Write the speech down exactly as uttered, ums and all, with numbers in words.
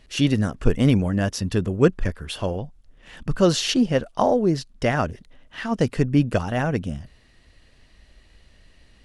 She did not put any more nuts into the woodpecker's hole, because she had always doubted how they could be got out again.